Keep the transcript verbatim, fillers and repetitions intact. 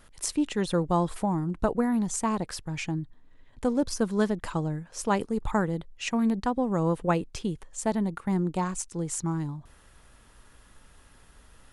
Its features are well-formed, but wearing a sad expression. The lips of livid color, slightly parted, showing a double row of white teeth set in a grim, ghastly smile.